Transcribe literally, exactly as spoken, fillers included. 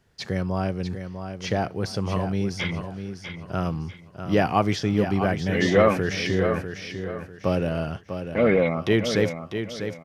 Instagram Live and Instagram Live chat with some homies and homies. Um, yeah, obviously you'll be back next year for sure, for sure. But uh, but uh, dude, safe, dude, safe.